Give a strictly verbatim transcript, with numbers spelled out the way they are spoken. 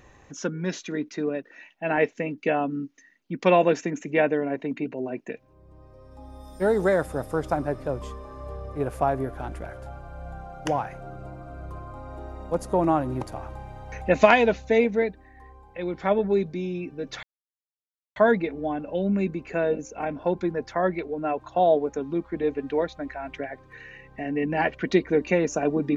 some mystery to it. And I think um, you put all those things together, and I think people liked it. Very rare for a first-time head coach to get a five-year contract. Why? What's going on in Utah? If I had a favorite, it would probably be the tar Target one, only because I'm hoping that Target will now call with a lucrative endorsement contract. And in that particular case, I would be